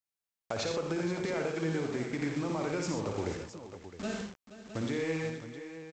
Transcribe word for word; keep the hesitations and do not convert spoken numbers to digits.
अशा पद्धतीने ते अडकलेले होते की तिथनं मार्गच नव्हता पुढे. म्हणजे